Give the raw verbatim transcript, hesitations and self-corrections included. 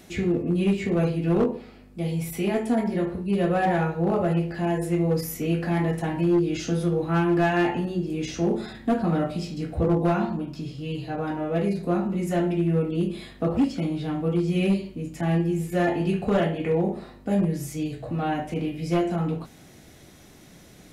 nyiricyubahiro yahise atangira kubwira baraho abahikaze bose kandi atanga inyigisho z'ubuhanga, inyigisho n'akamaro k'iki gikorwa mu gihe abantu babarizwa muri za miliyoni bakurikiranye ijambo rye ritangiza iri koraniro banyuze ku mateleviziyo atandukanye.